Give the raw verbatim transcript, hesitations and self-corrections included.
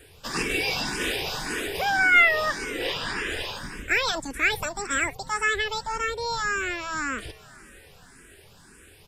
I am to try something else because I have a good idea.